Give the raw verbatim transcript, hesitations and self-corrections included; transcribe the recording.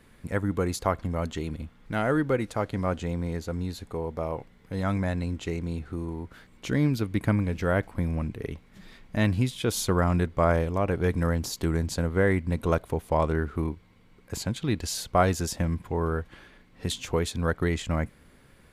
everybody's talking about Jamie. Now, Everybody Talking About Jamie is a musical about a young man named Jamie who dreams of becoming a drag queen one day. And he's just surrounded by a lot of ignorant students and a very neglectful father who essentially despises him for his choice in recreational activity.